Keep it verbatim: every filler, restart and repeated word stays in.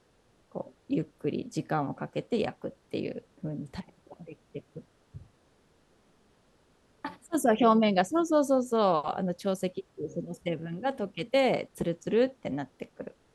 こうゆっくり時間をかけて焼くっていう風にタイプができていく。あ、そうそう、表面が、そうそうそうそう、あの潮石っていうその成分が溶けて、つるつるってなってくる。